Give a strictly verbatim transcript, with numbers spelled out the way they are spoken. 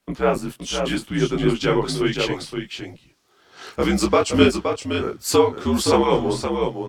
razy w trzydziestu jeden rozdziałach swojej księgi. A więc zobaczmy, zobaczmy co król Salomon